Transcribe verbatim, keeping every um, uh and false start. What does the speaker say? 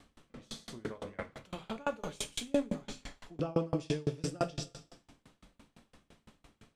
spojrzenia. To radość, przyjemność. Udało nam się wyznaczyć